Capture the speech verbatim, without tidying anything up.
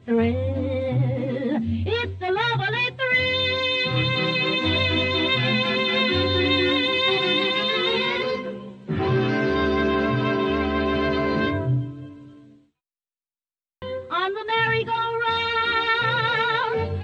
Thrill, it's a lovely thrill. On the merry-go-round,